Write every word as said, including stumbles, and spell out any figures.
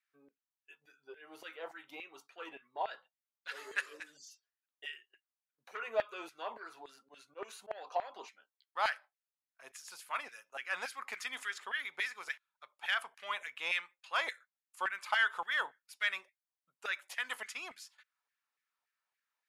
it was like every game was played in mud. Like, it was it, putting up those numbers was, was no small accomplishment. Right. It's just funny that, like, and this would continue for his career. He basically was a, a half a point a game player for an entire career, spanning like ten different teams.